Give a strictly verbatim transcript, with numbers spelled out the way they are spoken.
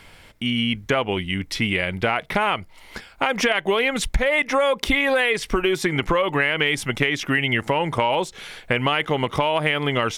E W T N dot com. I'm Jack Williams. Pedro Quiles producing the program. Ace McKay screening your phone calls. And Michael McCall handling our